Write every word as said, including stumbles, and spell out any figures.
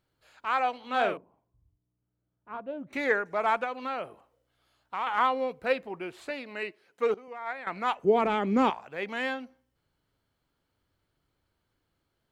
I don't know. I do care, but I don't know. I, I want people to see me for who I am, not what I'm not. Amen?